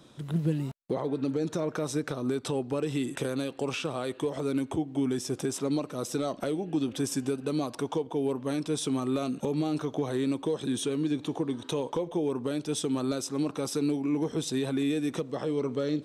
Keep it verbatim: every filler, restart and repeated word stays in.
waxa ugu dambeynta halkaasi ka hadlay tababarihii keenay qorshaha ay kooxdani ku guuleysatay isla markaasina ay ugu gudubtay sideed dhamaadka koobka warbaahinta Soomaaliland oo maanka ku hayeen kooxdiisu ay midigta ku dhigto koobka warbaahinta Soomaaliland isla markaasina lagu xusay haliyadii ka baxay warbaahinta